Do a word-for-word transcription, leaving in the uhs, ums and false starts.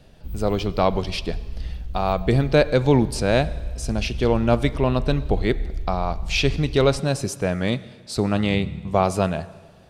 Založil tábořiště. A během té evoluce se naše tělo navyklo na ten pohyb a všechny tělesné systémy jsou na něj vázané.